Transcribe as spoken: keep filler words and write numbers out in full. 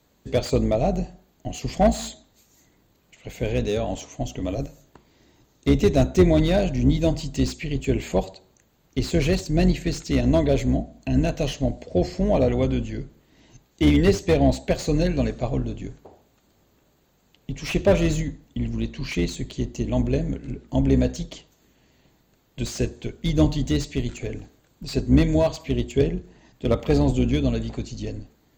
Des personnes malades, en souffrance, je préférerais d'ailleurs en souffrance que malade, était un témoignage d'une identité spirituelle forte, et ce geste manifestait un engagement, un attachement profond à la loi de Dieu, et une espérance personnelle dans les paroles de Dieu. Il ne touchait pas Jésus, il voulait toucher ce qui était l'emblème, emblématique de cette identité spirituelle, de cette mémoire spirituelle, de la présence de Dieu dans la vie quotidienne.